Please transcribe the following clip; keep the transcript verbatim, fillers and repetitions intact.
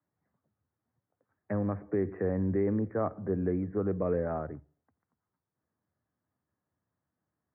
È una specie endemica delle Isole Baleari.